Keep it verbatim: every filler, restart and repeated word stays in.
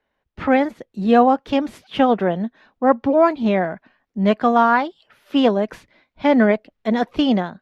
Prince Joachim's children were born here: Nikolai, Felix, Henrik, and Athena.